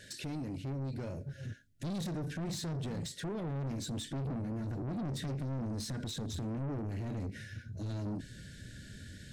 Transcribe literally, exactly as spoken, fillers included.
King, and here we go. These are the three subjects to our audience I'm speaking right now that we're going to take on in this episode so you know where we're heading. Um,